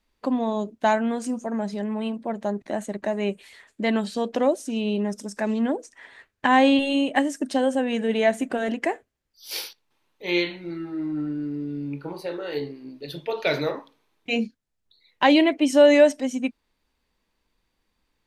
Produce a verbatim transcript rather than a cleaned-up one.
como darnos información muy importante acerca de, de nosotros y nuestros caminos. ¿Hay, ¿has escuchado sabiduría psicodélica? En, ¿cómo se llama? En, es un podcast, ¿no? Sí. Hay un episodio específico